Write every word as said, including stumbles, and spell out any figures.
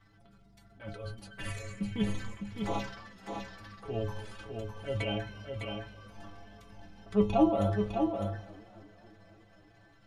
No, it doesn't. Cool, cool. Okay, okay. Propeller, propeller.